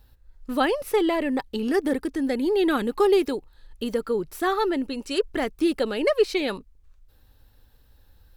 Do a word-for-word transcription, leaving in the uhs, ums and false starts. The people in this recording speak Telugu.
వైన్ సెల్లార్ ఉన్న ఇల్లు దొరుకుతుందని నేను అనుకోలేదు. ఇదొక ఉత్సాహమనిపించే ప్రత్యేకమైన విషయం.